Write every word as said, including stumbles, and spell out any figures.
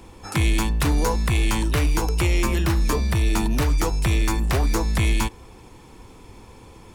Ok, tú ok, rey ok, el